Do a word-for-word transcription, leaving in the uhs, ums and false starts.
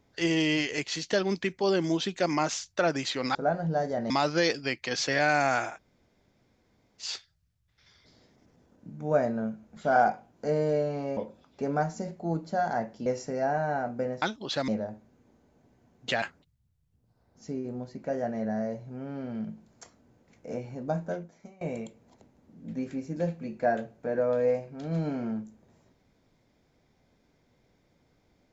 Eh, ¿existe algún tipo de música más tradicional, Venezolano es la llanera. más de, de que sea... Bueno, o sea, eh, ¿qué más se escucha aquí? Que sea O sea, venezolana. ya. Sí, música llanera es, mm, es bastante difícil de explicar, pero es, mm,